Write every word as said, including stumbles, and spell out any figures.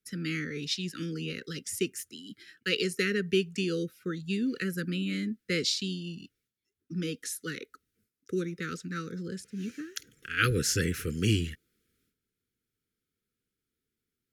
to marry. She's only at like sixty. Like, is that a big deal for you as a man that she makes like forty thousand dollars less than you guys? I would say for me,